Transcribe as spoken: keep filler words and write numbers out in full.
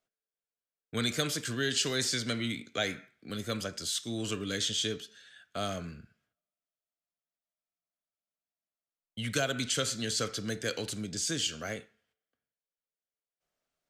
when it comes to career choices, maybe like when it comes like to schools or relationships, um, you got to be trusting yourself to make that ultimate decision, right?